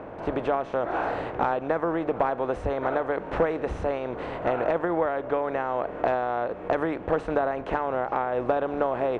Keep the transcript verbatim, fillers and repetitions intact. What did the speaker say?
T B Joshua, I never read the Bible the same, I never pray the same, and everywhere I go now, uh, every person that I encounter, I let them know, hey,